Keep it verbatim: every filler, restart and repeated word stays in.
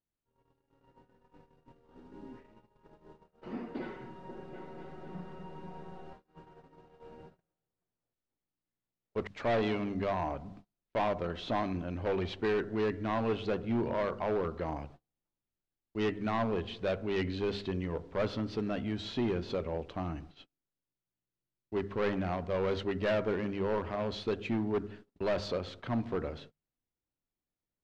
O triune God, Father, Son, and Holy Spirit, we acknowledge that you are our God. We acknowledge that we exist in your presence and that you see us at all times. We pray now, though, as we gather in your house, that you would bless us, comfort us,